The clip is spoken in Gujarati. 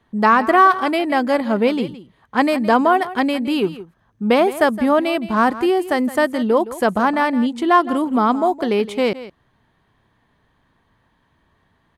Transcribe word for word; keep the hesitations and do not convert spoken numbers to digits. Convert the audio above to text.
દાદરા અને નગર હવેલી અને દમણ અને દીવ બે સભ્યોને ભારતીય સંસદ લોકસભાના નીચલા ગૃહમાં મોકલે છે.